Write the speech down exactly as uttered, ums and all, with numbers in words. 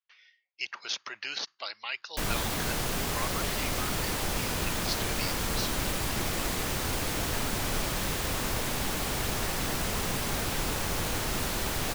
It was produced by Michael Elkin, Robert Haber, and Union Studios.